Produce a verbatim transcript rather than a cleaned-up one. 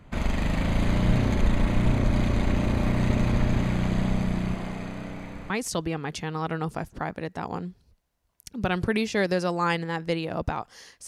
Might still be on my channel. I don't know if I've privated that one, but I'm pretty sure there's a line in that video about